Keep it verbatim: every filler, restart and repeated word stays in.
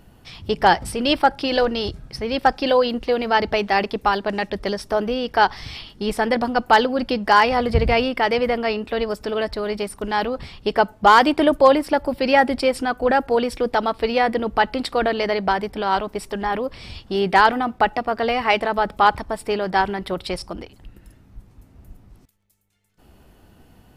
ఇక సినీ ఫక్కీలోని సినీ ఫక్కీలో ఇంట్లోని వారిపై దాడికి పాల్పడినట్టు తెలుస్తోంది. ఇక ఈ సందర్భంగా పలువురికి గాయాలు జరిగాయి. ఇక అదేవిధంగా ఇంట్లోని వస్తువులు కూడా చోరీ చేసుకున్నారు. ఇక బాధితులు పోలీసులకు ఫిర్యాదు చేసినా కూడా పోలీసులు తమ ఫిర్యాదును పట్టించుకోవడం లేదని బాధితులు ఆరోపిస్తున్నారు. ఈ దారుణం పట్టపగలే హైదరాబాద్ పాత బస్తీలో దారుణం చోటు చేసుకుంది.